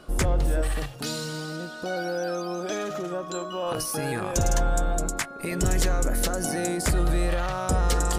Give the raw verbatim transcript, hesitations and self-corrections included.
Assim ó, e nós já vai fazer isso virar.